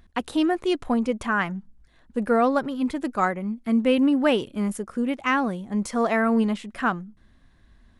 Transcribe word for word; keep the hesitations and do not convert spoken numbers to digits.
I came at the appointed time. The girl let me into the garden and bade me wait in a secluded alley until Arowhena should come.